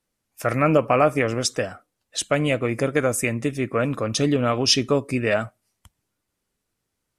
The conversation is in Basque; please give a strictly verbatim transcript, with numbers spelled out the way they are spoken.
Fernando Palacios bestea, Espainiako Ikerketa Zientifikoen Kontseilu Nagusiko kidea.